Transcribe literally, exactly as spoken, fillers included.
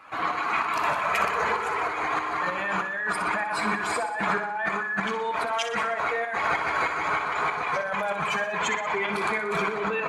And there's the passenger side drive, dual tires right there. There, I'm out of tread, check out the undercarriage a little bit.